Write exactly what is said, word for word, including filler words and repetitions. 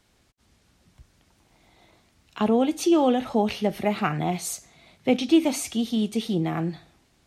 Ar ôl i ti ôl yr holl lyfrau hanes, fedri di ddysgu hi dy hunan.